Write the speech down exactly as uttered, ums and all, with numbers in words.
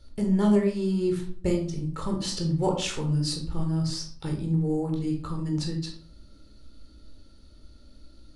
Another eve bent in constant watchfulness upon us, I inwardly commented.